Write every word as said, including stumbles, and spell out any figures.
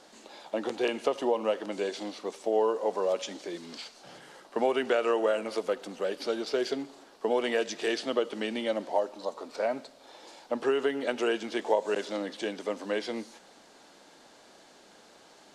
and contains fifty-one recommendations with four overarching themes: promoting better awareness of victims' rights legislation, promoting education about the meaning and importance of consent, improving interagency cooperation and exchange of information,